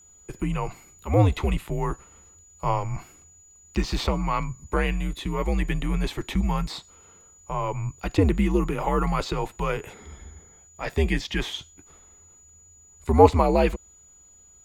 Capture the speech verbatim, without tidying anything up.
But, you know, I'm only twenty-four. Um, this is something I'm brand new to. I've only been doing this for two months. Um, I tend to be a little bit hard on myself, but I think it's just, for most of my life,